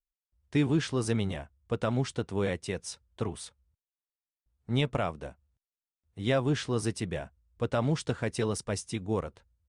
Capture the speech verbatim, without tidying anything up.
Ты вышла за меня, потому что твой отец — трус. Неправда. Я вышла за тебя, потому что хотела спасти город,